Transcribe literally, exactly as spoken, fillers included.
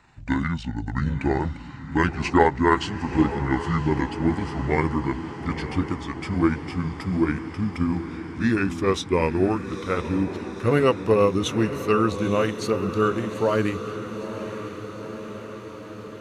days, and in the meantime, thank you, Scott Jackson, for taking a few minutes with us. Reminder to get your tickets at two eight two, two eight two two, v a fest dot org, the tattoo. Coming up uh, this week, Thursday night, seven thirty, Friday,